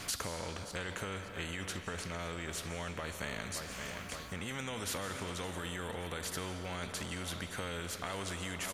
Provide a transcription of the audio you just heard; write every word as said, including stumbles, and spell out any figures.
It's called Etika, a YouTube personality is mourned by fans. And even though this article is over a year old, I still want to use it because I was a huge